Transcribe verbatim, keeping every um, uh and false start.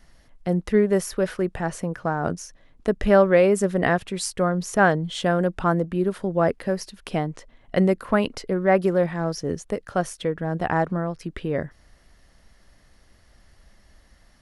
and through the swiftly passing clouds, the pale rays of an after-storm sun shone upon the beautiful white coast of Kent and the quaint, irregular houses that clustered round the Admiralty Pier.